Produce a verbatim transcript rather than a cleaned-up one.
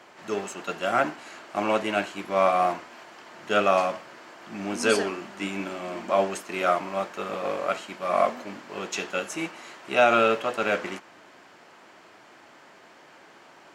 două sute de ani. Am luat din arhiva de la muzeul Muzeu. din Austria, am luat arhiva cetății, iar toată reabilitarea